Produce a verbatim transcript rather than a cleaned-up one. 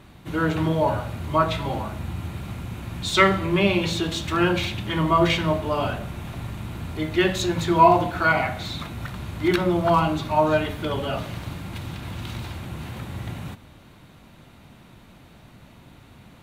There's more, much more. Certain me sits drenched in emotional blood. It gets into all the cracks, even the ones already filled up.